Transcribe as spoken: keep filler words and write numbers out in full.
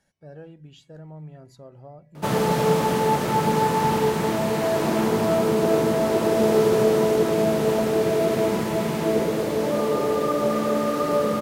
برای بیشتر ما میانسال‌ها این